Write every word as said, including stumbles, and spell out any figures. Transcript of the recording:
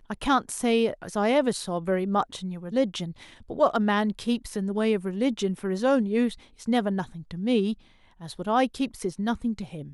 I can't say as I ever saw very much in your religion, but what a man keeps in the way of religion for his own use is never nothing to me, as what I keeps is nothing to him.